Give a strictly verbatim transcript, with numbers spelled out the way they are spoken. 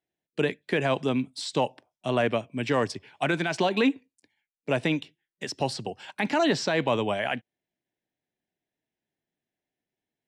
but it could help them stop a Labour majority. I don't think that's likely, but I think it's possible. And can I just say, by the way, I